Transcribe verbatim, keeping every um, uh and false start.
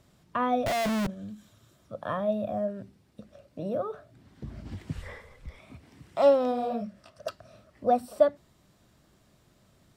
I am I am real. And what's up?